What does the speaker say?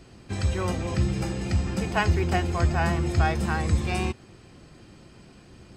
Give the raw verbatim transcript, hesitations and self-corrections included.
Jewel, two times, three times, four times, five times, game.